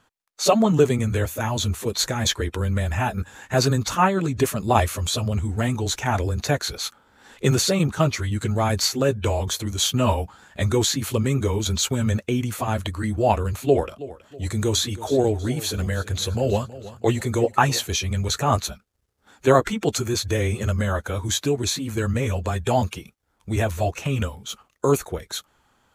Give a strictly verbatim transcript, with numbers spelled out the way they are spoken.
Someone living in their thousand-foot skyscraper in Manhattan has an entirely different life from someone who wrangles cattle in Texas. In the same country, you can ride sled dogs through the snow and go see flamingos and swim in eighty-five degree water in Florida. You can go see coral reefs in American Samoa, or you can go ice fishing in Wisconsin. There are people to this day in America who still receive their mail by donkey. We have volcanoes, earthquakes,